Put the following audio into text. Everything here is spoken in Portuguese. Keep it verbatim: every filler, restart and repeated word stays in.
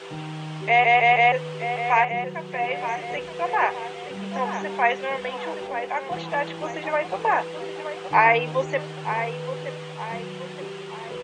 é, é, vários cafés você tem que tomar. Então você faz normalmente a quantidade que você já vai tomar. Aí você, aí você, aí você